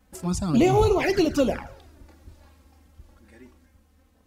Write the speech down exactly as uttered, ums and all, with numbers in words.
ليه هو الوحيد اللي طلع.